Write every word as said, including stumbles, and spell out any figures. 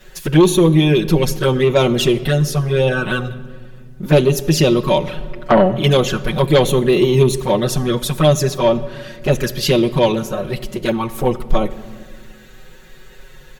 För du såg ju Thåström i Värmekyrkan som ju är en väldigt speciell lokal ja. i Norrköping. Och jag såg det i Huskvarna som ju också får anses vara en ganska speciell lokal, en sån här riktig gammal folkpark.